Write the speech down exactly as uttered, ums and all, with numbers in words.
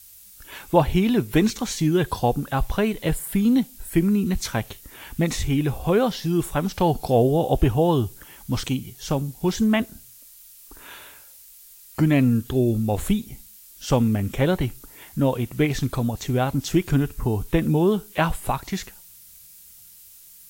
hvor hele venstre side af kroppen er præget af fine, feminine træk, mens hele højre side fremstår grovere og behåret, måske som hos en mand. Gynandromorfi, som man kalder det, når et væsen kommer til verden tvekønnet på den måde, er faktisk